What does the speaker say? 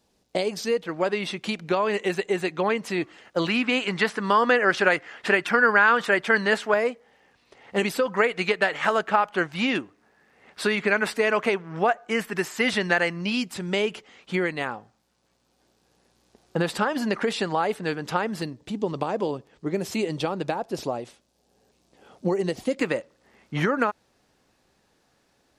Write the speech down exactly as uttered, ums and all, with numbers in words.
exit or whether you should keep going. Is it, is it going to alleviate in just a moment, or should I should I turn around? Should I turn this way? And it'd be so great to get that helicopter view so you can understand, okay, what is the decision that I need to make here and now? And there's times in the Christian life, and there have been times in people in the Bible, we're going to see it in John the Baptist's life, where in the thick of it, you're not